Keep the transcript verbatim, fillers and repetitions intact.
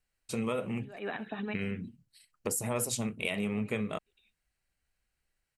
عشان بقى- ايوه ايوه انا فاهماك. مم. بس احنا بس عشان يعني ممكن